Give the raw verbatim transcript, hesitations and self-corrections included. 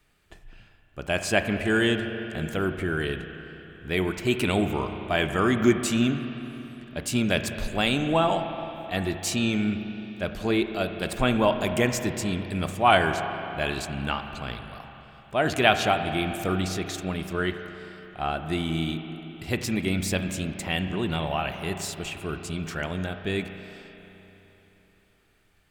But that second period and third period, they were taken over by a very good team, a team that's playing well, and a team that play uh, that's playing well against a team in the Flyers that is not playing well. Flyers get outshot in the game thirty-six twenty-three. Uh, the hits in the game seventeen ten, really not a lot of hits, especially for a team trailing that big.